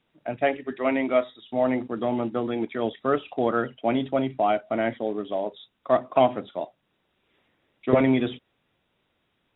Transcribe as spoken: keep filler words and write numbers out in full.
and thank you for joining us this morning for Doman Building Materials first quarter twenty twenty-five financial results conference call. Joining me this